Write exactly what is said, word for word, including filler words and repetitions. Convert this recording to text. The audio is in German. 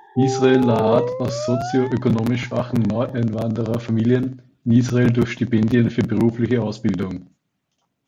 Israel Lahad aus sozio-ökonomisch schwachen Neueinwandererfamilien in Israel durch Stipendien für berufliche Ausbildung.